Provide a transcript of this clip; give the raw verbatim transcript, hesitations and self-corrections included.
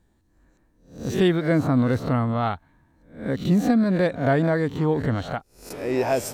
スティーブ・ゼンさんのレストランは金銭面で大打撃を受けました。It has